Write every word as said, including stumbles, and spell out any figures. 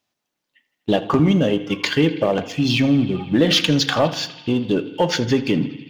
La commune a été créée par la fusion de Bleskensgraaf et de Hofwegen.